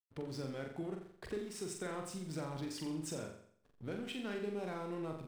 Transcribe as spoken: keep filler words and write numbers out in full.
Pouze Merkur, který se ztrácí v záři slunce. Venuši najdeme ráno nad